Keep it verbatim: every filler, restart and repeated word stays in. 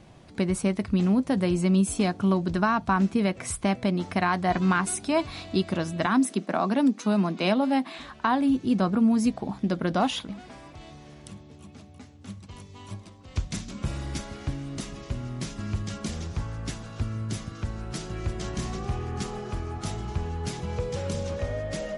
pedesetak minuta da iz emisija Klub dva, Pamtivek, Stepenik, Radar, Maske i kroz dramski program čujemo delove, ali i dobru muziku. Dobrodošli!